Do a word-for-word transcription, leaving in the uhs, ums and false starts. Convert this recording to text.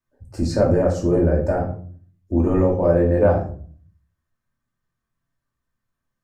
Txiza behar zuela eta, urologoarenera.